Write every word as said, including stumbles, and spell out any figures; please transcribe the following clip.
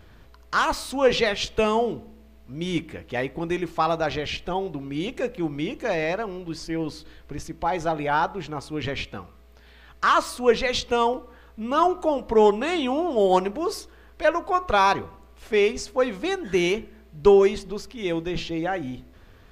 A sua gestão, Mika, que aí quando ele fala da gestão do Mika, que o Mika era um dos seus principais aliados na sua gestão. A sua gestão não comprou nenhum ônibus, pelo contrário, fez foi vender dois dos que eu deixei aí.